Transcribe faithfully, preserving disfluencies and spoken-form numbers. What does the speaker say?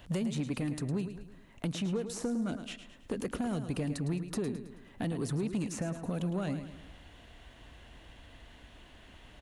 Then she began to weep, and she wept so much that the cloud began to weep too, and it was weeping itself quite a way.